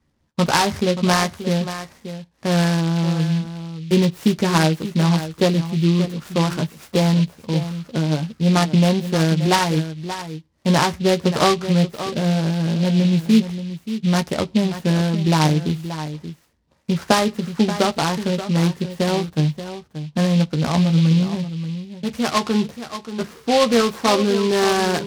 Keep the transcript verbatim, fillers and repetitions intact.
Want eigenlijk maak je uh, in het ziekenhuis, of nou hospitality doet, of zorgassistent, of uh, je maakt mensen blij. En eigenlijk werkt dat ook met, uh, met de muziek, maak je ook mensen blij. Dus in feite voelt dat eigenlijk een beetje hetzelfde, alleen op een andere manier. Heb je ook een, een voorbeeld van een... Uh,